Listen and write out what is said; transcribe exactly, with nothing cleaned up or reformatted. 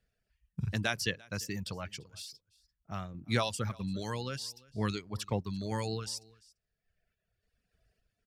And that's it. That's the intellectualist. Um, you also have the moralist, or the, what's called the moralist